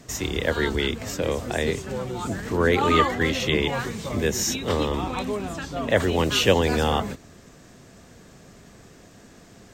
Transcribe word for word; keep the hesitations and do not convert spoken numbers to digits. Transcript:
see every week, so I greatly appreciate this, um, everyone showing up.